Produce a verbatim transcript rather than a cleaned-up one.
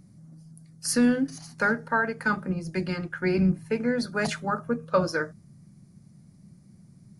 Soon, third-party companies began creating figures which worked with Poser.